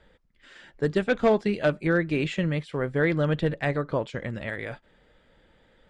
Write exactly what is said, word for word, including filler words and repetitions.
The difficulty of irrigation makes for a very limited agriculture in the area.